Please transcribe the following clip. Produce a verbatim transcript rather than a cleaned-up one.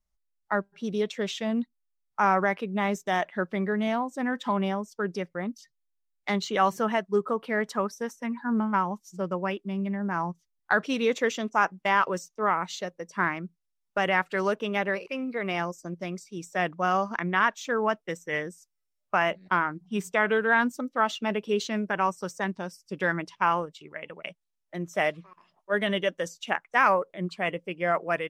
our pediatrician uh, recognized that her fingernails and her toenails were different. And she also had leukokeratosis in her mouth, so the whitening in her mouth. Our pediatrician thought that was thrush at the time. But after looking at her fingernails and things, he said, well, I'm not sure what this is. But um, he started her on some thrush medication, but also sent us to dermatology right away and said, we're going to get this checked out and try to figure out what it